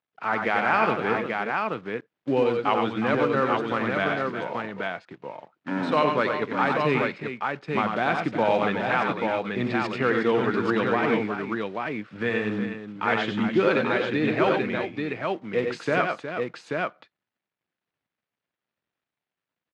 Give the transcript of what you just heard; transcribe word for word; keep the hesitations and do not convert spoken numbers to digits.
I got out of it. I got out of it. Was I was never nervous playing basketball. playing basketball. So I was like, if I take if I take my basketball mentality and just carry it over to real life, over to real life, then I should be good, and that did help me. It did help me. Except, except